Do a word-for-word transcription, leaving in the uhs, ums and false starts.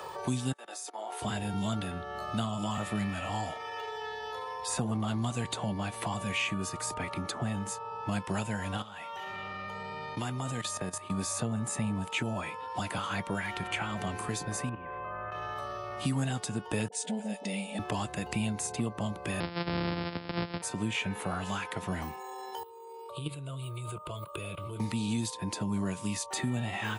We lived in a small flat in London, not a lot of room at all. So when my mother told my father she was expecting twins, my brother and I, my mother says he was so insane with joy, like a hyperactive child on Christmas Eve. He went out to the bed store that day and bought that damn steel bunk bed solution for our lack of room. Even though he knew the bunk bed wouldn't be used until we were at least two and a half